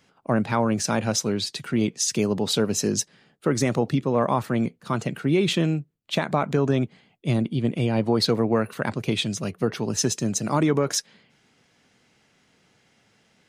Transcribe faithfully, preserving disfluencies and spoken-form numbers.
are empowering side hustlers to create scalable services. For example, people are offering content creation, chatbot building, and even A I voiceover work for applications like virtual assistants and audiobooks.